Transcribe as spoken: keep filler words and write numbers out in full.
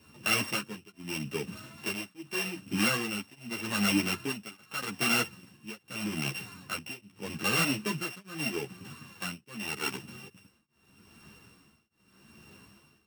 a ese acontecimiento. Que disfruten y hagan el fin de semana buena suerte en las carreteras y hasta el lunes. Aquí encontrarán entonces un amigo, Antonio Herrero.